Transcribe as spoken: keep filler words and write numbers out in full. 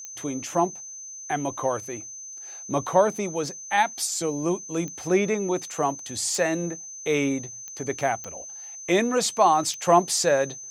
between Trump and McCarthy. McCarthy was absolutely pleading with Trump to send aid to the Capitol. In response, Trump said,